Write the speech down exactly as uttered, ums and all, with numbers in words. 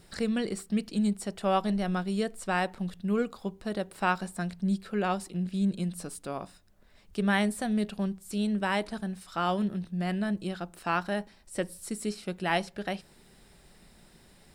Primmel ist Mitinitiatorin der Maria zwei Punkt null Gruppe der Pfarre Sankt Nikolaus in Wien-Inzersdorf. Gemeinsam mit rund zehn weiteren Frauen und Männern ihrer Pfarre setzt sie sich für gleichberechtigte